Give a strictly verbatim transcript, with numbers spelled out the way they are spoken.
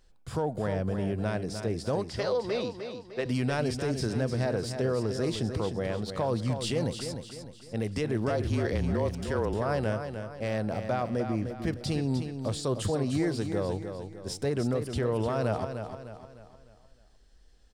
program in the United States. Don't tell me that the United States has never had a sterilization program. It's called eugenics. And they did it right here in North Carolina. And about maybe fifteen or so, twenty years ago, the state of North Carolina